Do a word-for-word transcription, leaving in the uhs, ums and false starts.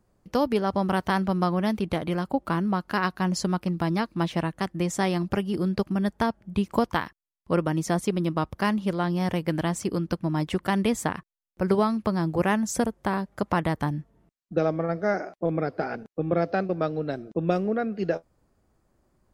Itu bila pemerataan pembangunan tidak dilakukan, maka akan semakin banyak masyarakat desa yang pergi untuk menetap di kota. Urbanisasi menyebabkan hilangnya regenerasi untuk memajukan desa, peluang pengangguran serta kepadatan. Dalam rangka pemerataan, pemerataan pembangunan, pembangunan tidak